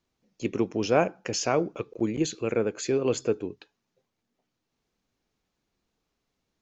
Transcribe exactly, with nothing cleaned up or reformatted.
I proposà que Sau acollís la redacció de l'estatut.